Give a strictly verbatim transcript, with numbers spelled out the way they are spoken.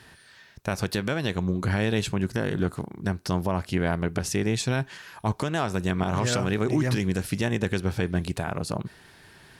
Tehát, hogyha bemegyek a munkahelyre, és mondjuk leülök, nem tudom, valakivel megbeszélésre, akkor ne az legyen már hasonló, vagy úgy tűnik, mint a figyelni, de közben fejben gitározom.